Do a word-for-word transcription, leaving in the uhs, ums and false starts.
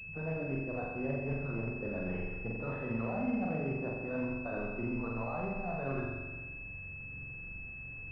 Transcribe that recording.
Personas con discapacidad ya eso lo dice la ley. Entonces no hay una medicación para autismo, no hay una